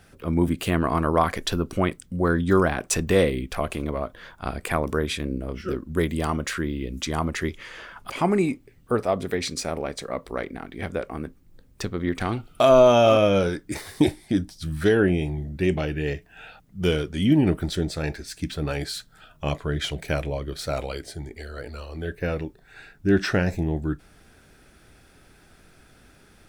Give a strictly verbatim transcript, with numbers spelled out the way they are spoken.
a movie camera on a rocket to the point where you're at today, talking about uh, calibration of sure. the radiometry and geometry. How many Earth observation satellites are up right now? Do you have that on the tip of your tongue? Uh, it's varying day by day. The the Union of Concerned Scientists keeps a nice operational catalog of satellites in the air right now, and they're cat- they're tracking over